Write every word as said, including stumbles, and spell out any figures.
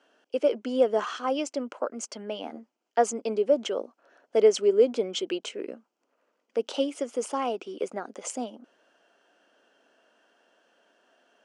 if it be of the highest importance to man, as an individual, that his religion should be true, the case of society is not the same.